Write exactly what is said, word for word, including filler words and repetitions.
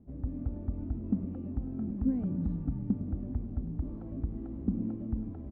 Bridge.